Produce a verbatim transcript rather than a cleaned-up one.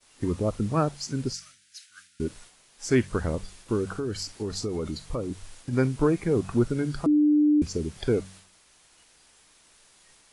He would laugh and lapse into silence for a minute, save perhaps for a curse or so at his pipe, and then break out with an entire set of tips.